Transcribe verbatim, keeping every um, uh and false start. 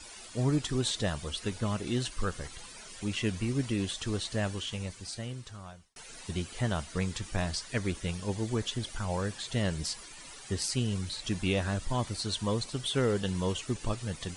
In order to establish that God is perfect, we should be reduced to establishing at the same time that he cannot bring to pass everything over which his power extends. This seems to be a hypothesis most absurd and most repugnant to